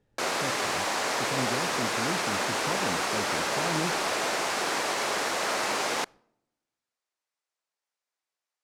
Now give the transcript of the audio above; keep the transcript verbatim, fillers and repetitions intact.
The congestion solutions to problems such as climate,